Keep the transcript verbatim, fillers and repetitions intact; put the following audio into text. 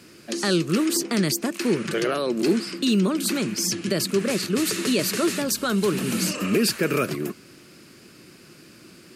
El blues en estat pur. T'agrada el blues? I molts més. Descobreix-los i escolta'ls quan vulguis. Més Cat Ràdio.